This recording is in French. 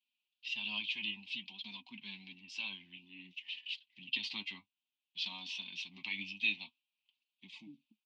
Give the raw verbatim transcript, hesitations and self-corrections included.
Si à l'heure actuelle, il y a une fille pour se mettre en couple, elle me dit ça, je lui dis, je lui dis casse-toi, tu vois. Ça, ça, ça ne peut pas exister, ça. C'est fou.